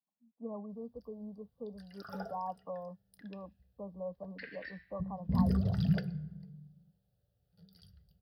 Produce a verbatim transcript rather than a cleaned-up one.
you know, we basically, you just traded your dad for your business, and yet you're still kind of tied to it.